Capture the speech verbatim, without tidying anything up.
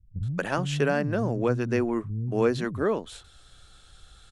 But how should I know whether they were boys or girls?